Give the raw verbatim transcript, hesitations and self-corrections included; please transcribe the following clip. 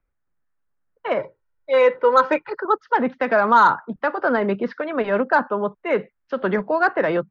で、えっと、まあ、せっかくこっちまで来たから、まあ、行ったことないメキシコにも寄るかと思って、ちょっと旅行がてら寄っ